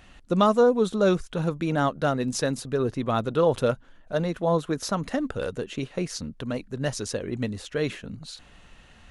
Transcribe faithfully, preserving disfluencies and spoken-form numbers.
The mother was loath to have been outdone in sensibility by the daughter, and it was with some temper that she hastened to make the necessary ministrations.